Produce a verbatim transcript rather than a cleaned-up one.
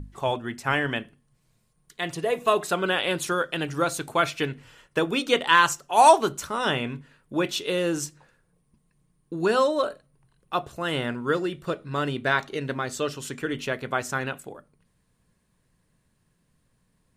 called retirement. And today, folks, I'm going to answer and address a question that we get asked all the time, which is, will a plan really put money back into my Social Security check if I sign up for it?